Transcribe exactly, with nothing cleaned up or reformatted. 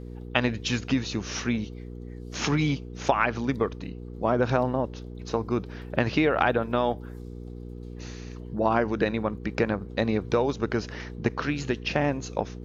and it just gives you free free five liberty. Why the hell not? It's all good. And here I don't know why would anyone pick any of, any of those, because decrease the chance of